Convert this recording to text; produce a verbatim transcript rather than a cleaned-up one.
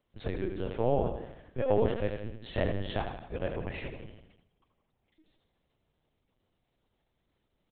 så i løbet af foråret med overskriften Salmesang ved Reformationen.